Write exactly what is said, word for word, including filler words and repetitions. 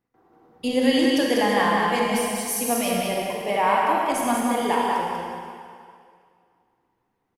Il relitto della nave venne successivamente recuperato e smantellato.